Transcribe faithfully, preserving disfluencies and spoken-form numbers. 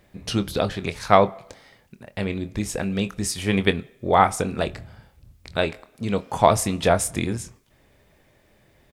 troops to actually help, I mean, with this and make this situation even worse and like, like, you know, cause injustice.